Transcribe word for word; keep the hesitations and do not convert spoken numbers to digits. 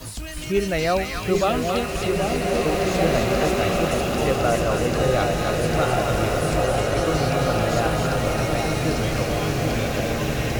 बिरनायाव गोबां सोनाय थाखाय जेब्ला दावबायग्राया साबसिन बाहागो बेखौ नुनो मोननाया गोजोनथाव।